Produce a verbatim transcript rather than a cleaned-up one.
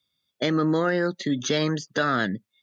A memorial to James Donn